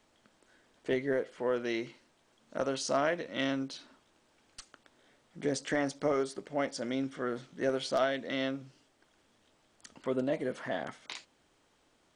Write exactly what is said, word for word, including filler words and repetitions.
figure it for the other side, and just transpose the points I mean for the other side and for the negative half.